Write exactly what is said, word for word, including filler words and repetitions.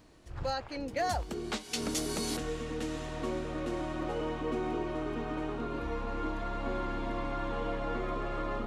fucking go.